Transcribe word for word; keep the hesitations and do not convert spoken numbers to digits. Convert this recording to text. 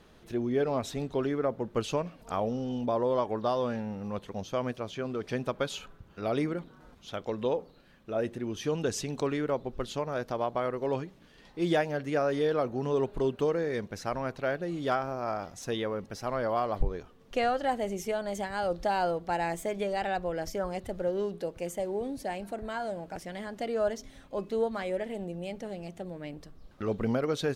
Distribuyeron a cinco libras por persona, a un valor acordado en nuestro Consejo de Administración de ochenta pesos la libra. Se acordó la distribución de cinco libras por persona de esta papa agroecológica y ya en el día de ayer algunos de los productores empezaron a extraerla y ya se llevó, empezaron a llevar a las bodegas. ¿Qué otras decisiones se han adoptado para hacer llegar a la población este producto que, según se ha informado en ocasiones anteriores, obtuvo mayores rendimientos en este momento? Lo primero que se